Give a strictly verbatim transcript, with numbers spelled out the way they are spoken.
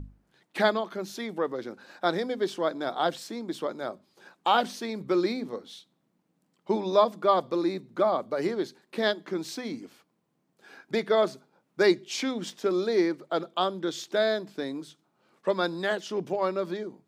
Cannot conceive revelation. And hear me this right now. I've seen this right now. I've seen believers who love God, believe God, but here is, can't conceive because they choose to live and understand things from a natural point of view.